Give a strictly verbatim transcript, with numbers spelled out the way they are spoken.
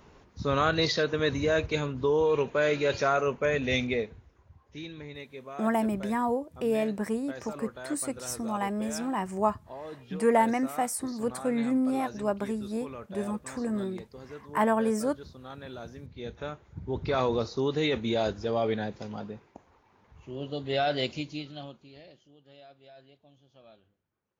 सोनार ने शर्त में दिया कि हम दो रुपए या चार रुपए लेंगे। On la met bien haut et elle brille pour que tous ceux qui sont dans la maison la voient. De la même façon, votre lumière doit briller devant tout le monde. Alors les autres...